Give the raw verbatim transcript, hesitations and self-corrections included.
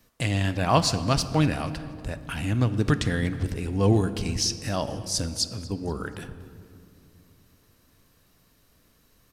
And I also must point out that I am a libertarian with a lowercase l sense of the word.